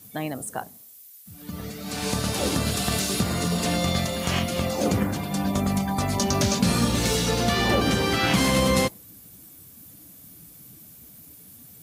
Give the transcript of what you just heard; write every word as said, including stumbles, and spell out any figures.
नहीं, नमस्कार।